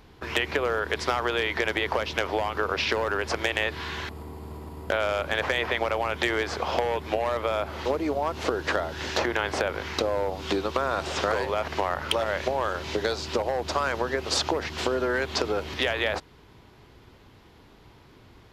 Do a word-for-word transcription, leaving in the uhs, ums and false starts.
Particular, it's not really going to be a question of longer or shorter. It's a minute. Uh, and if anything, what I want to do is hold more of a... What do you want for a track? two ninety-seven. So do the math, right? Go left more. Left right. more, because the whole time we're getting squished further into the... Yeah, yes.